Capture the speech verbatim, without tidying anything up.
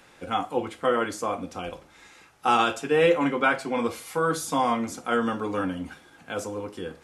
Huh? Oh, but you probably already saw it in the title. Uh, today I want to go back to one of the first songs I remember learning as a little kid.